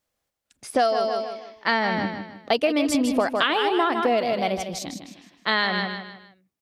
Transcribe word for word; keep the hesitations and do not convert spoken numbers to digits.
So, um, like I mentioned before, I am not good at meditation. Um,